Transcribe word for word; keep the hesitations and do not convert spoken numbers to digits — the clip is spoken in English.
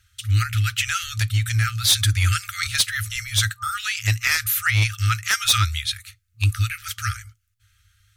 We wanted to let you know that you can now listen to the ongoing history of new music early and ad-free on Amazon Music, included with Prime.